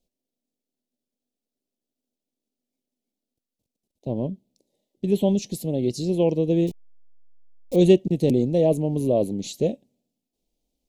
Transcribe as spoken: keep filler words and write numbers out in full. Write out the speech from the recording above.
Tamam. Bir de sonuç kısmına geçeceğiz. Orada da bir özet niteliğinde yazmamız lazım işte.